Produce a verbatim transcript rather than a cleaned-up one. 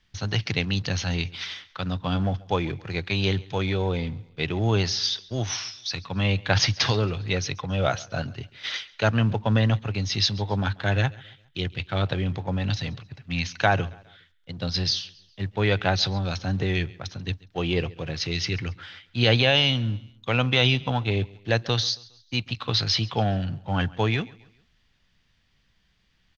bastantes cremitas ahí cuando comemos pollo, porque aquí el pollo en Perú es, uff, se come casi todos los días, se come bastante. Carne un poco menos porque en sí es un poco más cara y el pescado también un poco menos también porque también es caro. Entonces, el pollo acá somos bastante, bastante polleros, por así decirlo. Y allá en Colombia hay como que platos típicos así con, con el pollo.